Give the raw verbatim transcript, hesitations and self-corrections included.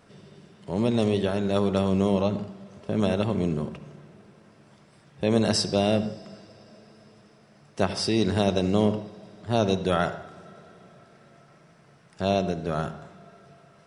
ومن لم يجعل الله له نورا فما له من نور. فمن أسباب تحصيل هذا النور هذا الدعاء هذا الدعاء